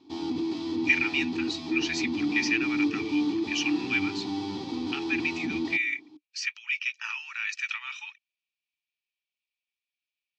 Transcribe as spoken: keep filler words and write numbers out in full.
herramientas, no sé si porque se han abaratado o porque son nuevas, han permitido que se publique ahora este trabajo